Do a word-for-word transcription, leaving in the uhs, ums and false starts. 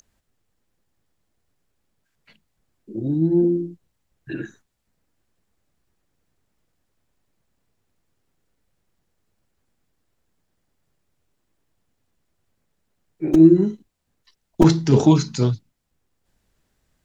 Mm, mm, justo, justo.